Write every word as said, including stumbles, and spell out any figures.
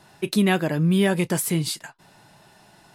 敵ながら見上げた戦士だ。